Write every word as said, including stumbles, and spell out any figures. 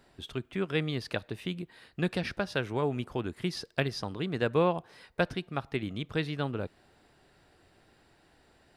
Structure, Rémi Escartefig ne cache pas sa joie au micro de Chris Alessandri, mais d'abord Patrick Martellini, président de la